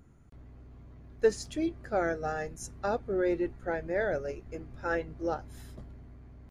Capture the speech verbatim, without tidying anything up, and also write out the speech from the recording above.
The streetcar lines operated primarily in Pine Bluff.